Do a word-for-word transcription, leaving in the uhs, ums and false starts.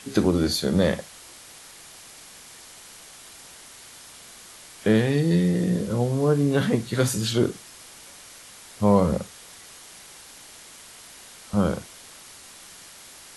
ってことですよね。ええー、あんまりない気がする。はい。はい。